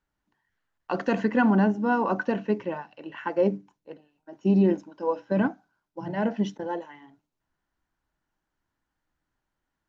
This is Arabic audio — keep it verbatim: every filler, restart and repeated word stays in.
اكتر فكرة مناسبة واكتر فكرة الحاجات الماتيريالز متوفرة وهنعرف نشتغلها يعني.